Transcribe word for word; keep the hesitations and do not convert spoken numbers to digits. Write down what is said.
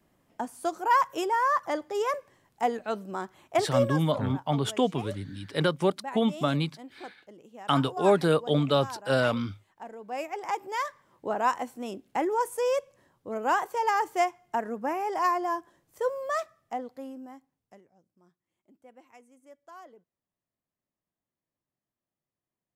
Ze gaan doen, maar anders stoppen we dit niet. En dat wordt, komt maar niet aan de orde omdat um,